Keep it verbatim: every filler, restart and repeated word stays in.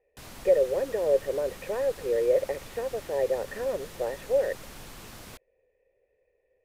Get a one dollar per month trial period at shopify dot com slash work.